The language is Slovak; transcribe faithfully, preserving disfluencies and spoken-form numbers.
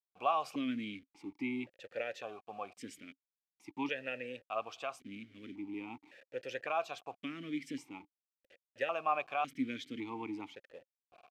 Blahoslavení sú tí, čo kráčajú po mojich cestách. Si požehnaný alebo šťastný, hovorí Biblia, pretože kráčaš po Pánových cestách. Ďalej máme krásny verš, ktorý hovorí za všetko.